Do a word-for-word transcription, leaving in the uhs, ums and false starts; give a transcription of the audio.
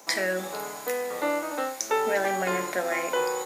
to really manipulate.